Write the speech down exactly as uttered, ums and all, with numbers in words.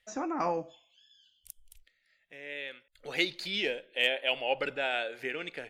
Nacional. É, o Reikia é, é uma obra da Verônica